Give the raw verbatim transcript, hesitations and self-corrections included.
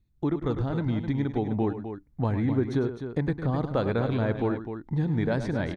ഒരു പ്രധാന മീറ്റിംഗിന് പോകുമ്പോൾ വഴിയിൽ വെച്ച് എന്റെ കാർ തകരാറിലായപ്പോൾ ഞാൻ നിരാശനായി.